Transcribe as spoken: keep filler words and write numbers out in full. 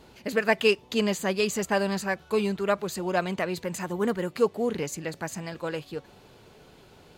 Es verdad que quienes hayáis estado en esa coyuntura, pues seguramente habéis pensado, bueno, pero ¿qué ocurre si les pasa en el colegio?